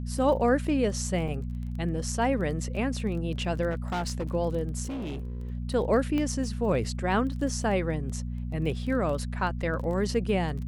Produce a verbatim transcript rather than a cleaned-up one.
So Orpheus sang, and the sirens answering each other across the golden sea, till Orpheus's voice drowned the sirens, and the heroes caught their oars again.